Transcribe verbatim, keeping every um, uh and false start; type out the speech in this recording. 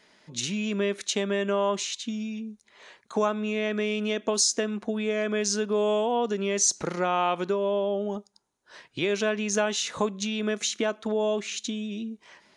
Chodzimy w ciemności, kłamiemy i nie postępujemy zgodnie z prawdą. Jeżeli zaś chodzimy w światłości,